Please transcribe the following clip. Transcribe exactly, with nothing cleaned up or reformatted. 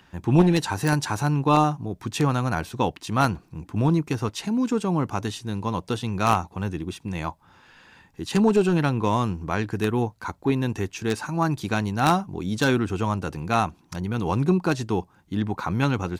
부모님의 자세한 자산과 뭐 부채 현황은 알 수가 없지만 부모님께서 채무 조정을 받으시는 건 어떠신가 권해드리고 싶네요. 채무 조정이란 건 말 그대로 갖고 있는 대출의 상환 기간이나 뭐 이자율을 조정한다든가 아니면 원금까지도 일부 감면을 받을